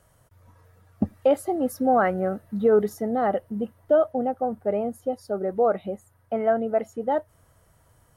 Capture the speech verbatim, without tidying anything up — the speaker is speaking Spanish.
Ese mismo año Yourcenar dictó una conferencia sobre Borges en la Universidad.